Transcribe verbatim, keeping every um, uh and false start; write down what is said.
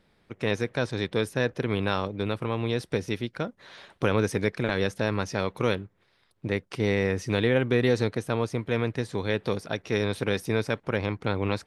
Porque en ese caso, si todo está determinado de una forma muy específica, podemos decir de que la vida está demasiado cruel. De que si no hay libre albedrío, sino que estamos simplemente sujetos a que nuestro destino sea, por ejemplo, en algunos